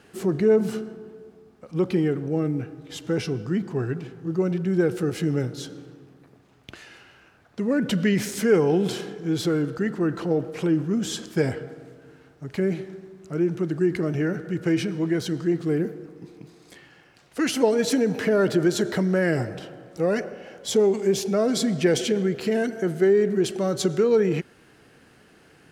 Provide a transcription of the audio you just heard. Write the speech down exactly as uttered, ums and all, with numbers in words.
Forgive, looking at one special Greek word, we're going to do that for a few minutes. The word to be filled is a Greek word called plerousthe. Okay? I didn't put the Greek on here. Be patient. We'll get some Greek later. First of all, it's an imperative. It's a command. All right? So it's not a suggestion. We can't evade responsibility.